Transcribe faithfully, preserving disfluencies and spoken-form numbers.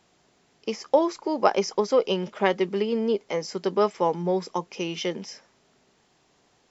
it's old school but it's also incredibly neat and suitable for most occasions